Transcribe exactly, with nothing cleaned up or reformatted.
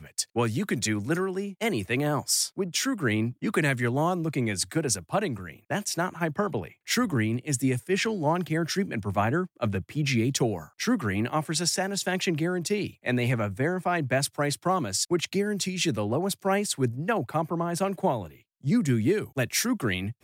it, while you can do literally anything else. With TruGreen, you can have your lawn looking as good as a putting green. That's not hyperbole. TruGreen is the official lawn care treatment provider of the P G A Tour. TruGreen offers a satisfaction guarantee, and they have a verified best price promise, which guarantees you the lowest price with no compromise on quality. You do you. Let TruGreen